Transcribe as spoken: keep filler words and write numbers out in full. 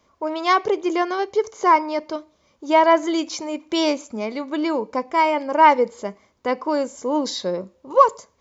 У меня определенного певца нету. Я различные песни люблю, какая нравится, такую слушаю. Вот.